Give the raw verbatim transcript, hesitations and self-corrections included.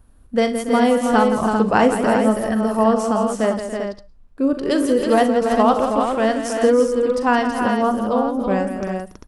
Then smiled some of the bystanders and the wholesome said, "Good is it when the thought of a friend stills the times in one's own breast."